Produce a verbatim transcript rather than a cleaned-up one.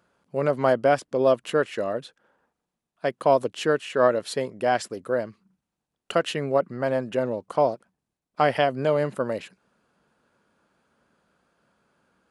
one of my best beloved churchyards, I call the churchyard of Saint Ghastly Grim. Touching what men in general call it, I have no information.